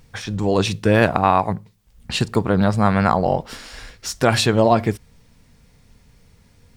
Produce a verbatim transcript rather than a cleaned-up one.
dôležité a všetko pre mňa znamenalo strašne veľa, keď